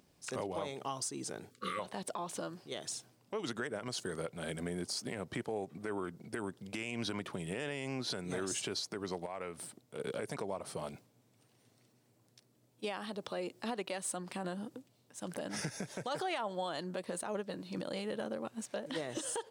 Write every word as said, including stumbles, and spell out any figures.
since oh, wow. playing all season. Oh, that's awesome. Yes. Well, it was a great atmosphere that night. I mean, it's, you know, people, there were there were games in between innings, and yes. there was just, there was a lot of, uh, I think, a lot of fun. Yeah, I had to play, I had to guess some kind of something. Luckily, I won because I would have been humiliated otherwise. But yes.